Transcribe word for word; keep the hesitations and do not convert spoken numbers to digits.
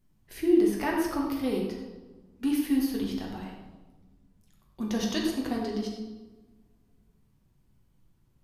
Fühl das ganz konkret. Wie fühlst du dich dabei? Unterstützen könnte dich